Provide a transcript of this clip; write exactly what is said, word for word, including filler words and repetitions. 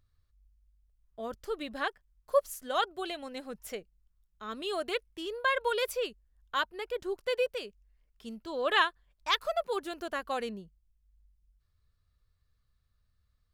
অর্থ বিভাগ খুব শ্লথ বলে মনে হচ্ছে। আমি ওদের তিনবার বলেছি আপনাকে ঢুকতে দিতে, কিন্তু ওরা এখনও পর্যন্ত তা করেনি।